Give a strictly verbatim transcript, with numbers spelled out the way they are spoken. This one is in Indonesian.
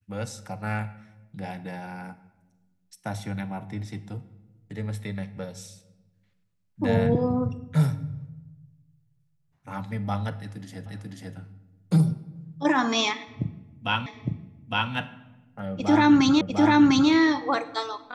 bus karena nggak ada stasiun M R T di situ. Jadi mesti naik bus. Dan Oh, rame banget itu di situ, itu di situ. oh rame ya. Bang, banget, rame Itu banget, ramenya, itu rame banget. ramenya warga lokal